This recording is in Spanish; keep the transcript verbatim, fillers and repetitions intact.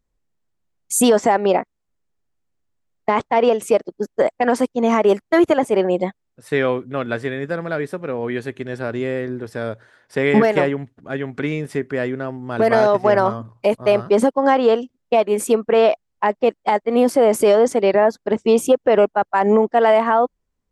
Sí, o sea, mira, ah, está Ariel, cierto. Tú tú- no sé quién es Ariel. ¿Tú viste la sirenita? Sí, o- no, la sirenita no me la he visto, pero obvio sé quién es Ariel, o sea, sé que Bueno, hay un, hay un príncipe, hay una malvada que bueno, se bueno, llama... este Ajá. empieza con Ariel, que Ariel siempre ha, que- ha tenido ese deseo de salir a la superficie, pero el papá nunca la ha dejado